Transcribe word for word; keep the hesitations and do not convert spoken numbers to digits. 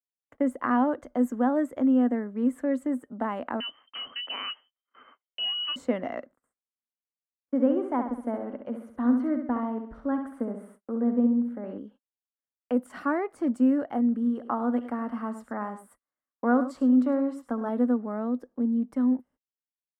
this out, as well as any other resources by our show notes. Today's episode is sponsored by Plexus Living Free. It's hard to do and be all that God has for us, world changers, the light of the world, when you don't